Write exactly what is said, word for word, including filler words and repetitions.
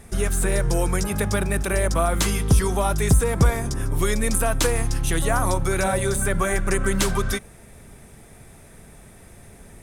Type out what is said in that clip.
Є все, бо мені тепер не треба відчувати себе винним за те, що я обираю себе і припиню бути